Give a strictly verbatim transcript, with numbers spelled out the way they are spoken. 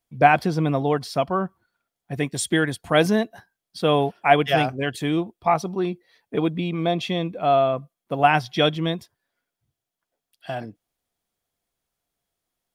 baptism and the Lord's Supper, I think the Spirit is present. So I would yeah. think there too, possibly it would be mentioned, uh, the Last Judgment. And